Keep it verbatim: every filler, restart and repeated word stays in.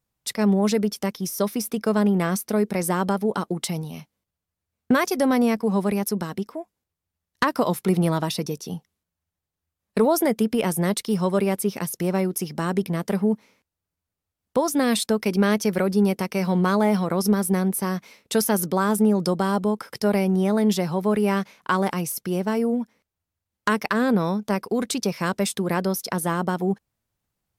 Čka môže byť taký sofistikovaný nástroj pre zábavu a učenie. Máte doma nejakú hovoriacu bábiku? Ako ovplyvnila vaše deti? Rôzne typy a značky hovoriacich a spievajúcich bábik na trhu. Poznáš to, keď máte v rodine takého malého rozmaznanca, čo sa zbláznil do bábok, ktoré nielenže hovoria, ale aj spievajú? Ak áno, tak určite chápeš tú radosť a zábavu,